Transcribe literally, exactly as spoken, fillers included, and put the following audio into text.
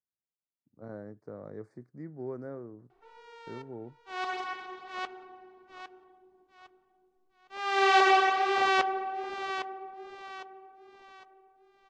É, então, aí eu fico de boa, né? Eu, eu vou.